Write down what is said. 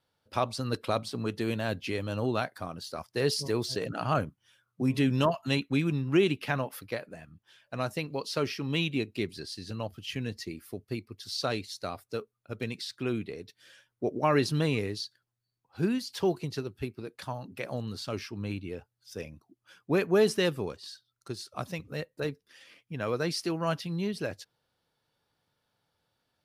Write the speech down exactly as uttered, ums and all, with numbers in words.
pubs and the clubs and we're doing our gym and all that kind of stuff, they're still okay. sitting at home. We do not need, we really cannot forget them. And I think what social media gives us is an opportunity for people to say stuff that have been excluded. What worries me is who's talking to the people that can't get on the social media thing? Where, where's their voice? Because I think that they've, you know, are they still writing newsletters?